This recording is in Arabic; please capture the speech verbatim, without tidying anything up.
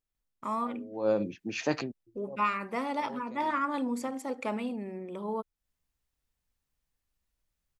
اه. او مش مش فاكر بالظبط. وبعدها لا هو بعدها كان عمل مسلسل كمان اللي هو